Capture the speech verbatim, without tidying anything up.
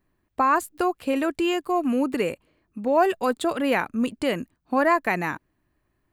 ᱯᱟᱥ ᱫᱚ ᱠᱷᱮᱞᱚᱸᱰᱤᱭᱟᱹ ᱠᱚ ᱢᱩᱫᱽᱨᱮ ᱵᱚᱞ ᱚᱪᱚᱜ ᱨᱮᱭᱟᱜ ᱢᱤᱫᱴᱟᱝ ᱦᱚᱨᱟ ᱠᱟᱱᱟ ᱾